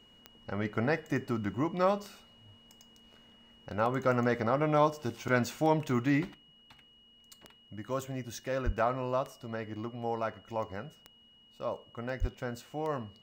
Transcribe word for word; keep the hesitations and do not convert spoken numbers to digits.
And we connect it to the group node. And now we're going to make another node, the transform two D, because we need to scale it down a lot to make it look more like a clock hand. So connect the transform